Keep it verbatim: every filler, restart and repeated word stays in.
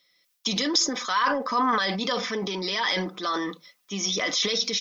Die dümmsten Fragen kommen mal wieder von den Lehrämtlern, die sich als schlechte